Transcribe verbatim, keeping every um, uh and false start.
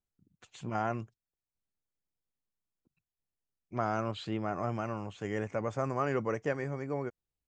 Man, mano, sí, mano, hermano, no sé qué le está pasando, mano. Y lo peor es que a mi hijo a mí como que